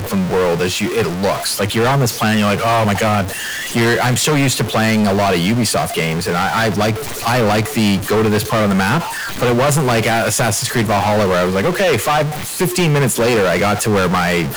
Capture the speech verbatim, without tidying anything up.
different world as you it looks. Like you're on this planet, you're like, oh my god, you're I'm so used to playing a lot of Ubisoft games, and I, I like I like the go to this part on the map, but it wasn't like Assassin's Creed Valhalla where I was like, okay, five, fifteen minutes later I got to where my